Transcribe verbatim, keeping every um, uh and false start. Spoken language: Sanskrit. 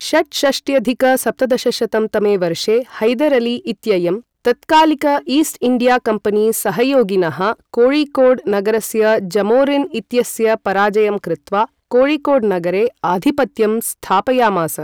षट्षष्ट्यधिक सप्तदशशतं तमे वर्षे हैदर् अली इत्ययं तत्कालिक ईस्ट् इण्डिया कम्पनी सहयोगिनः कोय़िकोड् नगरस्य जमोरिन् इत्यस्य पराजयं कृत्वा कोय़िकोड् नगरे आधिपत्यं स्थापयामास।